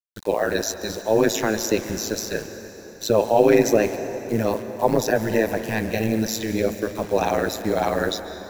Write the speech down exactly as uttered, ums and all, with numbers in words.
artist is always trying to stay consistent. So always, like, you know, almost every day if I can, getting in the studio for a couple hours, few hours,